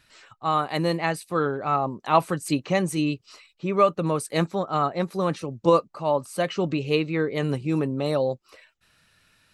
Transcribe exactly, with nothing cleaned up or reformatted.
Uh, and then as for um, Alfred C. Kinsey, he wrote the most influ- uh, influential book called Sexual Behavior in the Human Male.